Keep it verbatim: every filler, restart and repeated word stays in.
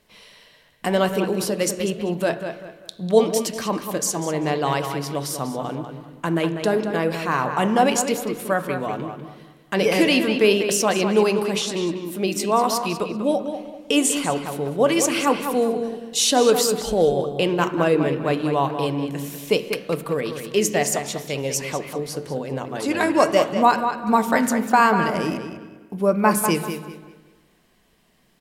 And then I think also there's people that want to comfort someone in their life who's lost someone, and they don't know how. I know it's different for everyone, and it could even be a slightly annoying question for me to ask you, but what is helpful? What is a helpful show of support in that moment where you are in the thick of grief? Is there such a thing as helpful support in that moment? Do you know what? That my, my friends and family were massive